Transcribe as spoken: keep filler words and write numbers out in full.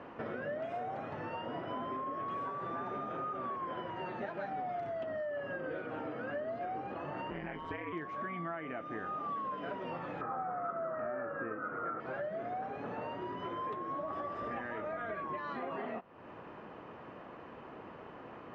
And I say you're extreme right up here. That's it. There you go.